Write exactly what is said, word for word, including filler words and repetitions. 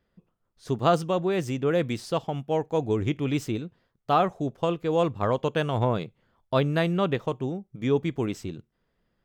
সুভাষবাবুৱে যিদৰে বিশ্ব সম্পৰ্ক গঢ়ি তুলিছিল, তাৰ সুফল কেৱল ভাৰততে নহয়, অন্যান্য দেশতো বিয়পি পৰিছিল।